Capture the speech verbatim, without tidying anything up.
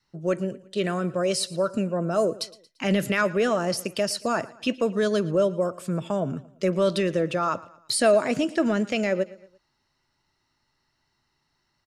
wouldn't, you know, embrace working remote and have now realized that, guess what? People really will work from home. They will do their job. So I think the one thing I would